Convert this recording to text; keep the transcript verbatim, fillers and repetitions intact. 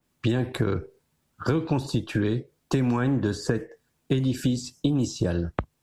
bien que reconstitué, témoignent de cet édifice initial.